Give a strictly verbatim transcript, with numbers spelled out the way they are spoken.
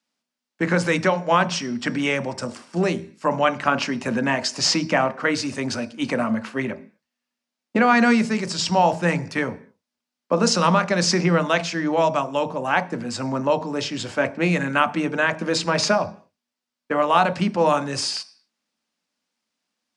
because they don't want you to be able to flee from one country to the next to seek out crazy things like economic freedom. You know, I know you think it's a small thing too, but listen, I'm not going to sit here and lecture you all about local activism when local issues affect me and not be an activist myself. There are a lot of people on this